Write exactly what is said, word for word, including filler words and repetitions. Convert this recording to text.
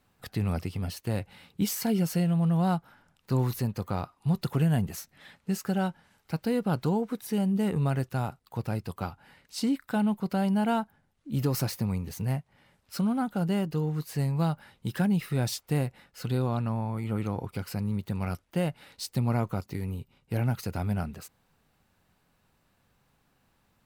っていうのができまして、一切野生のものは動物園とか持ってこれないんです。ですから例えば動物園で生まれた個体とか飼育下の個体なら移動させてもいいんですね。その中で動物園はいかに増やしてそれをあのいろいろお客さんに見てもらって知ってもらうかというふうにやらなくちゃダメなんです。